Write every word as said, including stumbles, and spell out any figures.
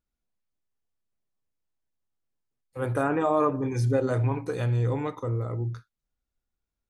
طب انت يعني اقرب بالنسبه لك مامتك يعني امك ولا ابوك؟